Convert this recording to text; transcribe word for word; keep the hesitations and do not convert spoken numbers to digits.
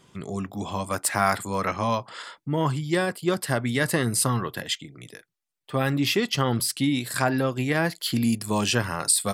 این الگوها و طرحواره‌ها ماهیت یا طبیعت انسان رو تشکیل میده. تو اندیشه چامسکی خلاقیت کلیدواژه هست و